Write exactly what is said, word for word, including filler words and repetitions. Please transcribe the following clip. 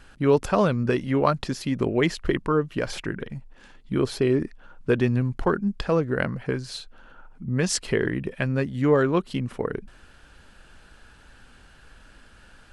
You will tell him that you want to see the waste paper of yesterday. You will say that an important telegram has miscarried and that you are looking for it.